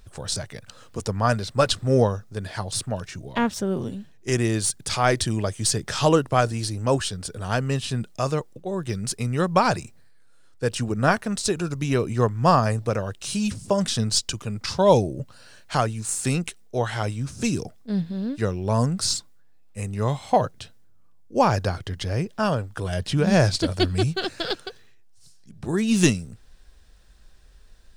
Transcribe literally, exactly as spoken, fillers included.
for a second, but the mind is much more than how smart you are. Absolutely. It is tied to, like you said, colored by these emotions. And I mentioned other organs in your body that you would not consider to be your, your mind, but are key functions to control how you think or how you feel. Mm-hmm. Your lungs and your heart. Why, Doctor J? I'm glad you asked, other me. Breathing.